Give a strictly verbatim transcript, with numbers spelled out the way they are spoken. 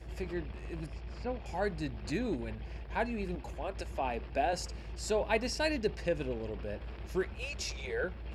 figured it was so hard to do, and how do you even quantify best? So I decided to pivot a little bit. For each year,